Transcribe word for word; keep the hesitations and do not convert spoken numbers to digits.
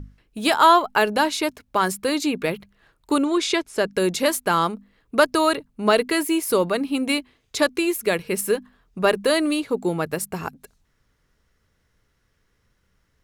یہِ آو ارداہ شتھ پانٛژتٲجی پٮ۪ٹھ کُنوُہ شتھ ستتأجی ہَس تام بطور مرکزی صوبن ہٕنٛدِ چھتیس گڑھ حصہٕ برطانوی حکومتس تحت۔